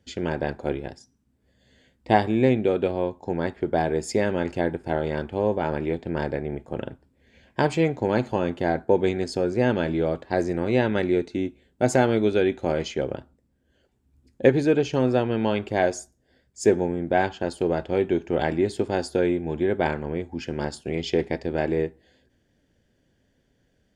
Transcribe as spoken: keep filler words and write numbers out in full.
معدنکاری است. تحلیل این داده‌ها کمک به بررسی عملکرد فرآیندها و عملیات معدنی می‌کنند. همچنین کمک خواهند کرد با بهینه‌سازی عملیات، هزینه‌های عملیاتی و سرمایه‌گذاری کاهش یابند. اپیزود شانزده ماینکست سومین بخش از صحبت‌های دکتر علی سوفسطایی، مدیر برنامه هوش مصنوعی شرکت وله